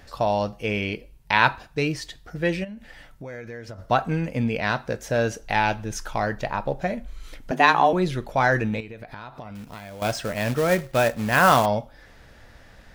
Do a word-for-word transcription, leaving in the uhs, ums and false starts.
called a app-based provision, where there's a button in the app that says add this card to Apple Pay. But that always required a native app on iOS or Android. But now